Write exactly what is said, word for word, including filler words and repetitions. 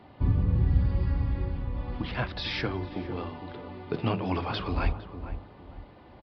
We have to show the world that not all of us were like